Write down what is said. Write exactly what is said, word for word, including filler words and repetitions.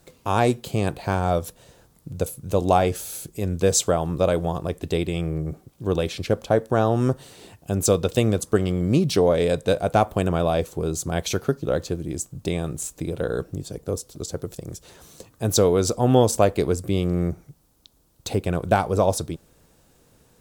I can't have the the life in this realm that I want, like the dating relationship type realm. And so the thing that's bringing me joy at the, at that point in my life was my extracurricular activities, dance, theater, music, those those type of things. And so it was almost like it was being taken out. That was also being